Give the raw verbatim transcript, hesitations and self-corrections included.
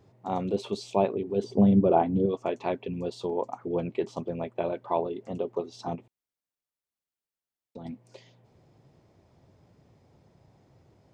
Um, this was slightly whistling, but I knew if I typed in whistle, I wouldn't get something like that. I'd probably end up with a sound of whistling.